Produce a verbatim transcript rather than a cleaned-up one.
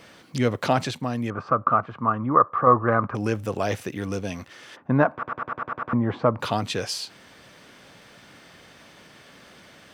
You have a conscious mind, you have a subconscious mind. You are programmed to live the life that you're living. And that in your subconscious